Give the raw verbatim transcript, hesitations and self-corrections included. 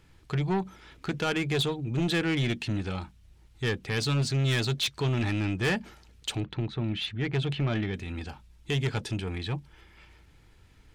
그리고 그 딸이 계속 문제를 일으킵니다. 예, 대선 승리해서 집권은 했는데 정통성 시비에 계속 휘말리게 됩니다. 예, 이게 같은 점이죠.